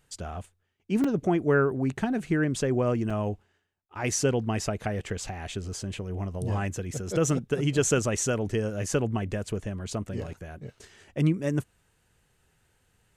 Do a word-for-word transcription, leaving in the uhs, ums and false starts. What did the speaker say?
stuff, even to the point where we kind of hear him say, well, you know, I settled my psychiatrist's hash is essentially one of the yeah. lines that he says. Doesn't he just says I settled his, I settled my debts with him or something yeah. like that. Yeah. And you and the